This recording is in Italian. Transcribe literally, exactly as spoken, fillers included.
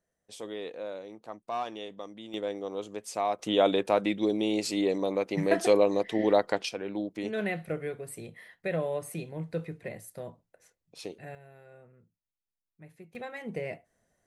So che eh, in Campania i bambini vengono svezzati all'età di due mesi e mandati in mezzo alla natura a cacciare lupi. Non è proprio così, però sì, molto più presto. S- Sì. ehm, ma effettivamente.